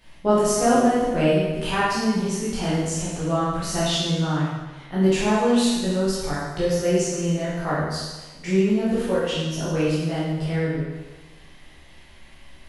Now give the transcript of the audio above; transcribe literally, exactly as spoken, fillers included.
While the scout led the way, the captain and his lieutenants kept the long procession in line, and the travelers for the most part dozed lazily in their carts, dreaming of the fortunes awaiting them in Caribou.